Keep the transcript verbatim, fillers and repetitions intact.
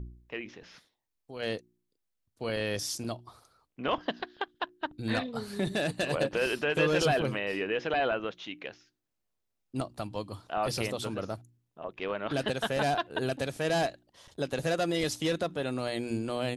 ¿Qué dices? Pues, pues no, ¿No? no. Bueno, entonces, entonces debe Todo ser la eso del fue. medio, debe ser la de las dos chicas. No, tampoco. Ah, ok, Esas dos son entonces. verdad. Ok, bueno. La tercera, la tercera, la tercera también es cierta, pero no en, no en